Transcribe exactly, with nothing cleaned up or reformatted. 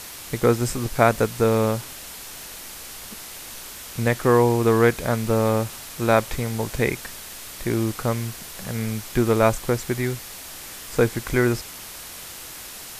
because this is the path that the Necro, the Rit, and the lab team will take to come and do the last quest with you. So if you clear this